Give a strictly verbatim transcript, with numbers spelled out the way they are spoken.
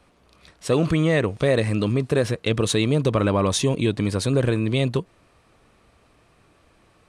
Según Piñero Pérez, en dos mil trece, el procedimiento para la evaluación y optimización del rendimiento